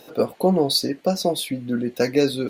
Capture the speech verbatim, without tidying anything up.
La vapeur condensée passe ensuite de l'état gazeux